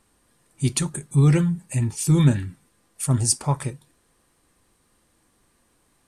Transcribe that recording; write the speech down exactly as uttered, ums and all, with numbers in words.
He took Urim and Thummim from his pocket.